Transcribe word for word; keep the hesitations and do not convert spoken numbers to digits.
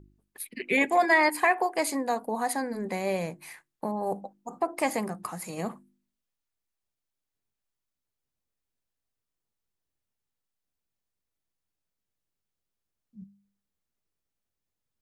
일본에 살고 계신다고 하셨는데, 어, 어떻게 생각하세요?